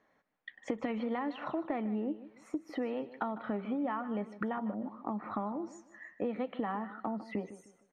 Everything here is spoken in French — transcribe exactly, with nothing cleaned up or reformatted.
C'est un village frontalier situé entre Villars-lès-Blamont en France et Réclère en Suisse.